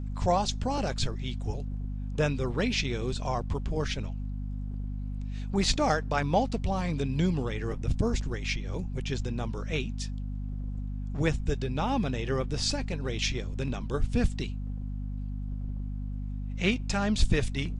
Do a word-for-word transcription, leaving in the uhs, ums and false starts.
cross products are equal, then the ratios are proportional. We start by multiplying the numerator of the first ratio, which is the number eight, with the denominator of the second ratio, the number fifty. eight times fifty